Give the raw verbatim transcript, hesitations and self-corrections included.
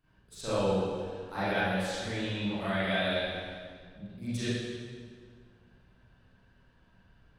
So I gotta scream or I gotta, you just,